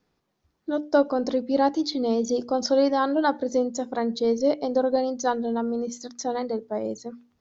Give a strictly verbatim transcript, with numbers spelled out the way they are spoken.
Lottò contro i pirati cinesi, consolidando la presenza francese ed organizzando l'amministrazione del paese.